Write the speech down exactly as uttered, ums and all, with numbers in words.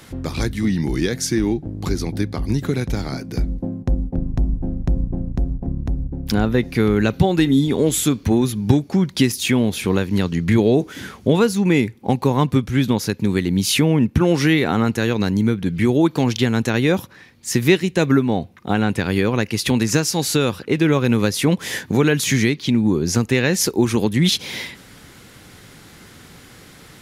Par Radio Imo et Axéo, présenté par Nicolas Tarade. Avec la pandémie, on se pose beaucoup de questions sur l'avenir du bureau. On va zoomer encore un peu plus dans cette nouvelle émission, une plongée à l'intérieur d'un immeuble de bureau. Et quand je dis à l'intérieur, c'est véritablement à l'intérieur, la question des ascenseurs et de leur rénovation. Voilà le sujet qui nous intéresse aujourd'hui.